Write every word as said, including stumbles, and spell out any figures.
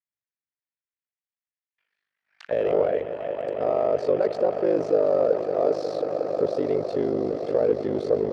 Anyway, uh, so next up is uh, us proceeding to try to do some